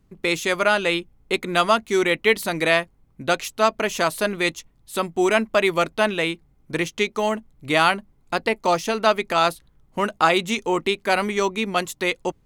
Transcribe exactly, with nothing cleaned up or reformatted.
ਪੇਸ਼ੇਵਰਾਂ ਲਈ ਇੱਕ ਨਵਾਂ ਕਿਉਰੇਟਿਡ ਸੰਗ੍ਰਹਿ ਦਕਸ਼ਤਾ ਪ੍ਰਸ਼ਾਸਨ ਵਿੱਚ ਸੰਪੂਰਨ ਪਰਿਵਰਤਨ ਲਈ ਦ੍ਰਿਸ਼ਟੀਕੋਣ, ਗਿਆਨ ਅਤੇ ਕੌਸ਼ਲ ਦਾ ਵਿਕਾਸ ਹੁਣ ਆਈ ਜੀ ਓ ਟੀ ਕਰਮਯੋਗੀ ਮੰਚ ਤੇ ਉਪ